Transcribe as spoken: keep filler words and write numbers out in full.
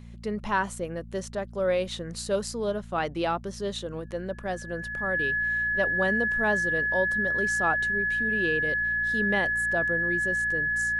In passing that this declaration so solidified the opposition within the president's party that when the president ultimately sought to repudiate it, he met stubborn resistance.